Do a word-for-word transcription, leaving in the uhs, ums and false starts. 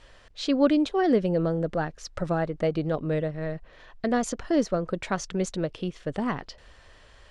She would enjoy living among the blacks, provided they did not murder her, and I suppose one could trust Mister Macheath for that.